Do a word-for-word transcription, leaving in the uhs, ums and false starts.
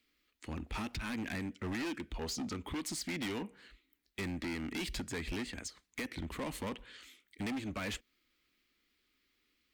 vor ein paar Tagen ein Reel gepostet, so ein kurzes Video, in dem ich tatsächlich, also Gatlin Crawford, in dem ich ein Beispiel